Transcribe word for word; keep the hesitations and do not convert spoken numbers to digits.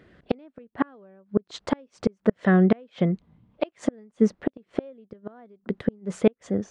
In every power of which taste is the foundation, excellence is pretty fairly divided between the sexes.